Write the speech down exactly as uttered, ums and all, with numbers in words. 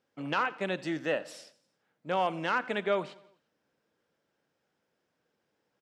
I'm not going to do this. No, I'm not going to go